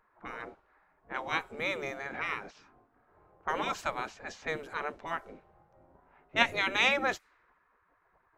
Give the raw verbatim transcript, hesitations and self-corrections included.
fine, and what meaning it has. For most of us, it seems unimportant. Yet your name is